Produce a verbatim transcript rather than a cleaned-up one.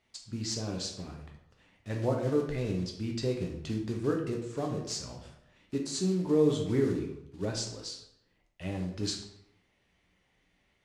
be satisfied, and whatever pains be taken to divert it from itself, it soon grows weary, restless, and dis-